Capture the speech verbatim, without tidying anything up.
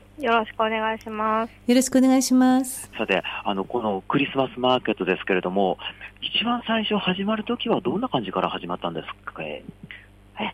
よろしくお願いします。よろしくお願いします。さて、あのこのクリスマスマーケットですけれども、一番最初始まるときはどんな感じから始まったんですか？え